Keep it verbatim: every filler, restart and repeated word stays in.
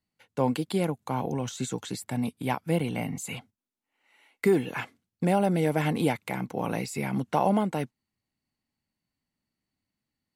Tonki kierukkaa ulos sisuksistani ja veri lensi. Kyllä, me olemme jo vähän iäkkään puoleisia, mutta oman tai